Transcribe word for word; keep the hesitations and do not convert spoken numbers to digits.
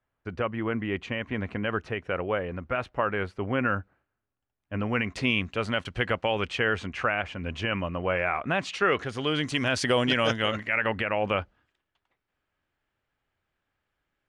the W N B A champion. They can never take that away. And the best part is the winner and the winning team doesn't have to pick up all the chairs and trash in the gym on the way out. And that's true because the losing team has to go and, you know, go, got to go get all the